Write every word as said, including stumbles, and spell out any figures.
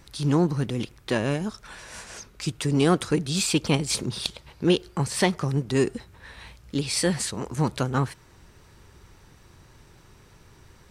petit nombre de lecteurs qui tenaient entre dix et quinze mille. Mais en cinquante-deux, les saints sont, vont en enfer.